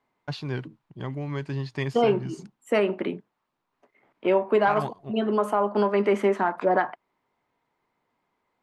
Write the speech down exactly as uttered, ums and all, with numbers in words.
Faxineiro. Em algum momento a gente tem esse Sempre, serviço. sempre. Eu cuidava Cara, um, um- sozinha de uma sala com noventa e seis ratos. Era